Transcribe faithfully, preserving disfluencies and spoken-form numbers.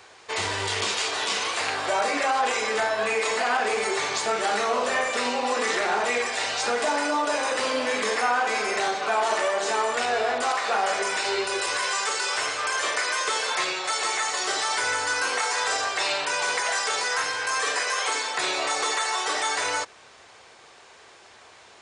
Δάρι, δάρι, δάρι, δάρι, στο γυαλό με του λιγάρι, στο γυαλό με του λιγάρι, να τα δώσαμε μακάρι.